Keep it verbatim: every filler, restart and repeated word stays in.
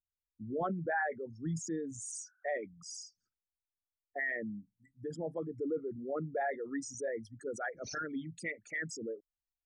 one bag of Reese's eggs. And this motherfucker delivered one bag of Reese's eggs because I apparently you can't cancel it